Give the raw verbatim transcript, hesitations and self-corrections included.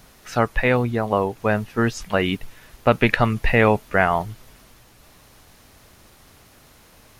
Eggs are pale yellow when first laid, but become pale brown.